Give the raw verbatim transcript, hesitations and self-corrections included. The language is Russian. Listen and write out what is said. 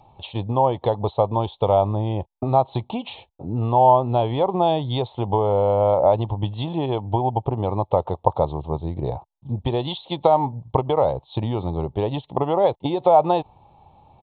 очередной, как бы, с одной стороны, наци-кич, но, наверное, если бы они победили, было бы примерно так, как показывают в этой игре. Периодически там пробирает, серьезно говорю, периодически пробирает. И это одна из